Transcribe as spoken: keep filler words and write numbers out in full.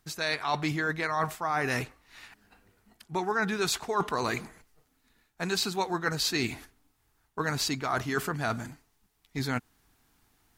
Wednesday. I'll be here again on Friday. But we're going to do this corporately. And this is what we're going to see. We're going to see God hear from heaven. He's going to